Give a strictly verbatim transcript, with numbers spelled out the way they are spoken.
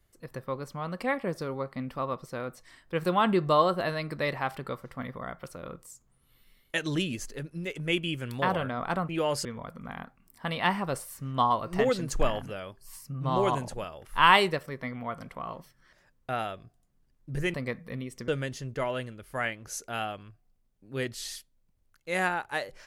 if they focus more on the characters, it would work in twelve episodes. But if they want to do both, I think they'd have to go for twenty-four episodes. At least. Maybe even more. I don't know. I don't think you also be more than that. Honey, I have a small attention More than twelve, span. though. Small. More than twelve. I definitely think more than twelve. Um, but then I think it, it needs to be. I mentioned Darling in the Franxx, um, which, yeah, I